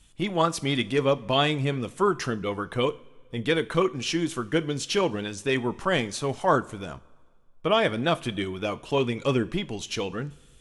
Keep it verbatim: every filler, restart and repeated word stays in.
He wants me to give up buying him the fur-trimmed overcoat and get a coat and shoes for Goodman's children as they were praying so hard for them. But I have enough to do without clothing other people's children.